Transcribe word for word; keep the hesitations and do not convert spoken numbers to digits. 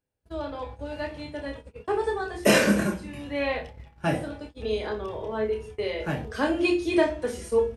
あの声掛けいただいた時、たまたま私が途中で、はい、その時にあのお会いできて、はい、感激だったし、そっ